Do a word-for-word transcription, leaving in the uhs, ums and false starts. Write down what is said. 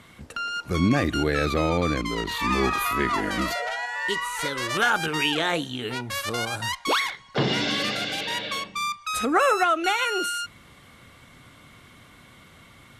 The night wears on and the smoke thickens. It's a robbery I yearn for. True romance!